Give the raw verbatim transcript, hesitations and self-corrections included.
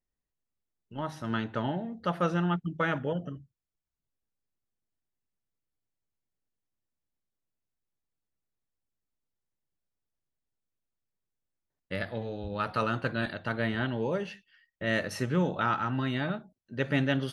Nossa, mas então tá fazendo uma campanha boa, tá? É, o Atalanta ganha- tá ganhando hoje. É, você viu? A- amanhã, dependendo dos